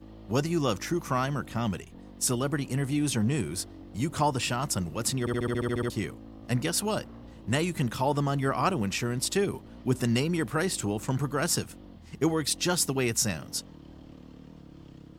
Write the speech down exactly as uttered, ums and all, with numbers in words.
Whether you love true crime or comedy, celebrity interviews or news, you call the shots on what's in your queue. And guess what? Now you can call them on your auto insurance too, with the Name Your Price tool from Progressive. It works just the way it sounds.